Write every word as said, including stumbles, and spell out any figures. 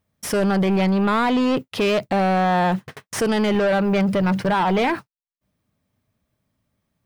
sono degli animali che eh, sono nel loro ambiente naturale